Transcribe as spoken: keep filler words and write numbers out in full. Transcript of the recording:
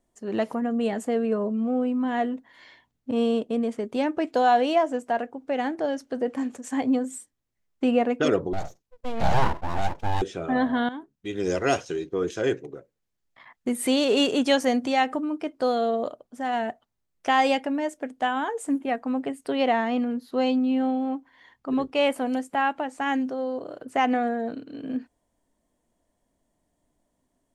Entonces, la economía se vio muy mal eh, en ese tiempo y todavía se está recuperando después de tantos años. Sigue Claro, porque recuperando. esa Ajá. viene de arrastre de toda esa época. Sí, sí, y, y yo sentía como que todo, o sea, cada día que me despertaba sentía como que estuviera en un sueño, como Sí. que eso no estaba pasando, o sea, no,